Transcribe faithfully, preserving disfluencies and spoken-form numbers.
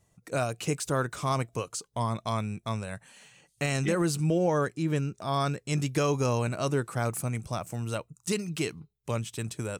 uh, Kickstarter comic books on, on, on there. And there was more even on Indiegogo and other crowdfunding platforms that didn't get bunched into that